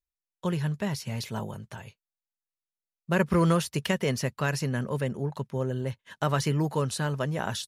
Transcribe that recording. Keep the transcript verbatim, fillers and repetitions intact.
Olihan pääsiäislauantai. Barbro nosti kätensä karsinnan oven ulkopuolelle, avasi lukon salvan ja astui.